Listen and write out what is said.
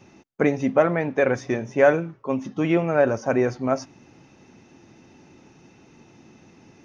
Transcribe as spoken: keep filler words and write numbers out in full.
Principalmente residencial, constituye una de las áreas más